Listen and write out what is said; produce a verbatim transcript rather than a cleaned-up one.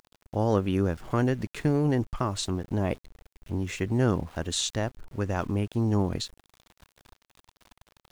All of you have hunted the coon and possum at night, and you should know how to step without making noise.